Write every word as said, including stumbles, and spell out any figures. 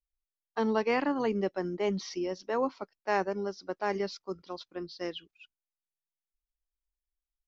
En la Guerra de la Independència es veu afectada en les batalles contra els francesos.